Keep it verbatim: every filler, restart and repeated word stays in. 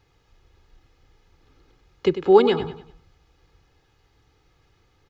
Ты понял?